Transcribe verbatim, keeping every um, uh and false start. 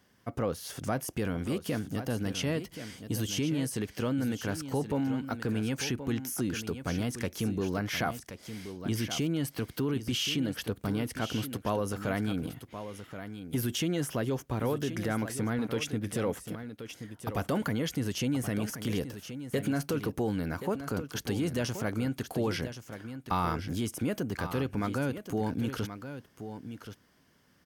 Вопрос. В двадцать первом веке это означает изучение с электронным микроскопом окаменевшей пыльцы, чтобы понять, каким был ландшафт. Изучение структуры песчинок, чтобы понять, как наступало захоронение. Изучение слоев породы для максимально точной датировки. А потом, конечно, изучение самих скелетов. Это настолько полная находка, что есть даже фрагменты кожи. А есть методы, которые помогают по микроскопу.